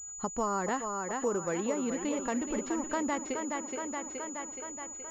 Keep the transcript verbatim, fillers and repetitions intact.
அப்பாடா ஒரு வழியா இருக்கைய கண்டுபிடிச்சு உட்கார்ந்தாச்சு.